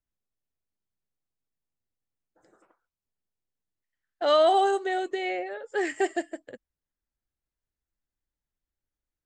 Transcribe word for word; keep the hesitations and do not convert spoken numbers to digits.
Oh, meu Deus!